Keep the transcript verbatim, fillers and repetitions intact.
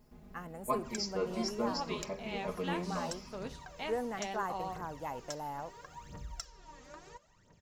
อ่านหนังสือพิมพ์วันนี้รู้ไหมเรื่องนั้นกลายเป็นข่าวใหญ่ไปแล้ว